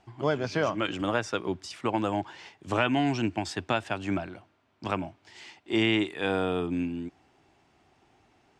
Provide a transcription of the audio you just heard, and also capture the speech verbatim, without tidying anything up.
Oui, bien sûr. Je, je m'adresse au petit Florent d'avant. Vraiment, je ne pensais pas faire du mal. Vraiment. Et... Euh,